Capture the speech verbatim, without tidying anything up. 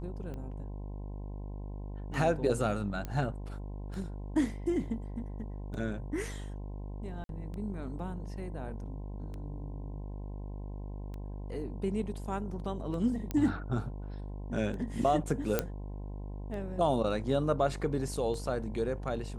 açıklıyordur herhalde. Help Doğru. yazardım ben. Help. Evet. Yani bilmiyorum, ben şey derdim. E, beni lütfen buradan alın. Evet, mantıklı. Evet. Son olarak yanında başka birisi olsaydı görev paylaşımı